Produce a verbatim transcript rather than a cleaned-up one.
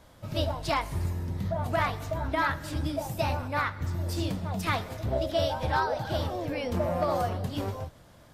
Fit just right, not too loose and not too tight. They gave it all, it came through for you.